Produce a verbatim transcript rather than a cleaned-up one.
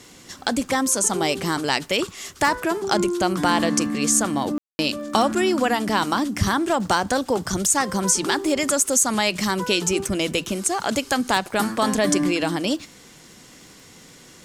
अधिकांश समय घाम लाग्दै तापक्रम अधिकतम बाह्र डिग्रीसम्म उक्लिने। औबरी वराङ्गामा घाम र बादलको घम्सा घम्सीमा धेरै जस्तो समय घाम केजित हुने देखिन्छ। अधिकतम तापक्रम पन्ध्र डिग्री रहने